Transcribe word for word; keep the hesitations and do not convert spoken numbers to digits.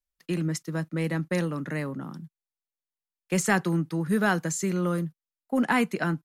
ilmestyvät meidän pellon reunaan. Kesä tuntuu hyvältä silloin, kun äiti Antti